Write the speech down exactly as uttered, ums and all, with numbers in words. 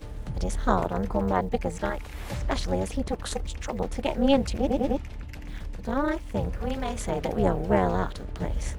It is hard on Comrade Bickersdyke, especially as he took such trouble to get me into it. But I think we may say that we are well out of place.